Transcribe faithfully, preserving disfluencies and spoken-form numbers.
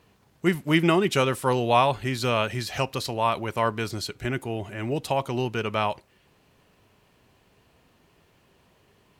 We've we've known each other for a little while. He's uh he's helped us a lot with our business at Pinnacle, and we'll talk a little bit about